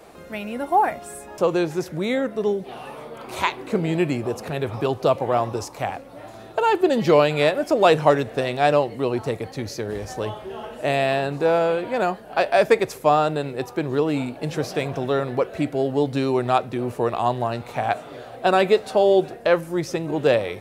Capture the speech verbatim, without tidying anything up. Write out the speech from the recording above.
Rainy the horse. So there's this weird little cat community that's kind of built up around this cat. And I've been enjoying it, and it's a lighthearted thing. I don't really take it too seriously. And, uh, you know, I, I think it's fun, and it's been really interesting to learn what people will do or not do for an online cat. And I get told every single day